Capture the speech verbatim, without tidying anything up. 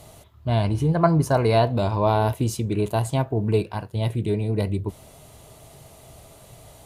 Nah, di sini teman bisa lihat bahwa visibilitasnya publik, artinya video ini udah dibuka